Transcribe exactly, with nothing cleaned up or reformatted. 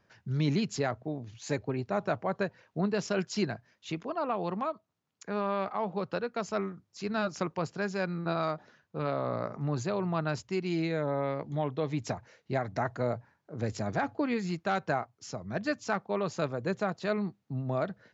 miliția, cu securitatea, poate unde să-l țină. Și până la urmă uh, au hotărât ca să-l țină, să-l păstreze în uh, Muzeul Mănăstirii uh, Moldovița. Iar dacă veți avea curiozitatea să mergeți acolo să vedeți acel măr,